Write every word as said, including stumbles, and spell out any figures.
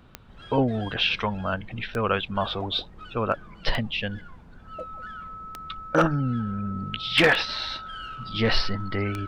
Oh, the strong man. Can you feel those muscles? Feel that tension? Um, yes! Yes, indeed.